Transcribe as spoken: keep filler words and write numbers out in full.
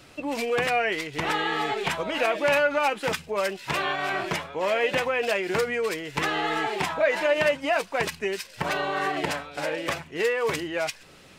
Gumwe, Omida grabs of one. Boy, the when I review it. Wait, I have quested. Here we are.